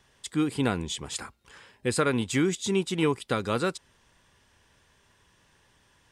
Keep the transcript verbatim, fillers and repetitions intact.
地区避難しました。さらにじゅうしちにちに起きたガザ